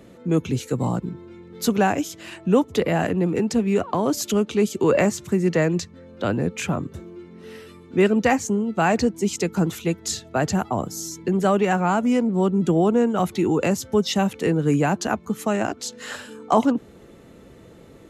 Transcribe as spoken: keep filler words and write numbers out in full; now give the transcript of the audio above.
möglich geworden. Zugleich lobte er in dem Interview ausdrücklich U S-Präsident Donald Trump. Währenddessen weitet sich der Konflikt weiter aus. In Saudi-Arabien wurden Drohnen auf die U S-Botschaft in Riyadh abgefeuert. Auch in